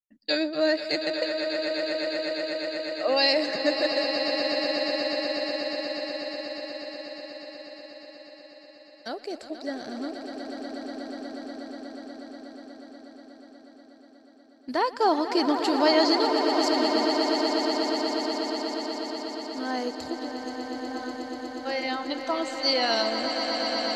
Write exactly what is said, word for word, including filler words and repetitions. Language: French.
Heu, ouais. Ouais. Ah OK, trop bien. Mmh mh. D'accord, OK, donc tu voyages énormément parce que ouais, trop bien. Ouais, en même temps, c'est, heu